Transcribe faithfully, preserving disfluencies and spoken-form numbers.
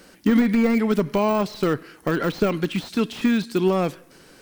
You may be angry with a boss or, or, or something, but you still choose to love